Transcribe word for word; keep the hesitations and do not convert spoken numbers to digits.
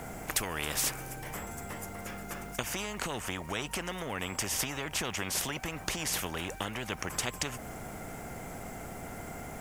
Victorious. Sophia and Kofi wake in the morning to see their children sleeping peacefully under the protective